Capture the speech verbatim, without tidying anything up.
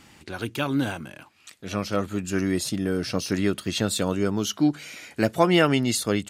déclaré Karl Nehammer. Jean-Charles Puzolu, et si le chancelier autrichien s'est rendu à Moscou, la première ministre lituanienne